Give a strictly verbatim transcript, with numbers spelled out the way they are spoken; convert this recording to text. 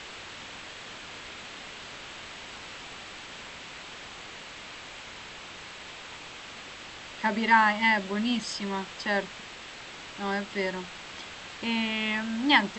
Capirai, è buonissima, certo. No, è vero. E niente,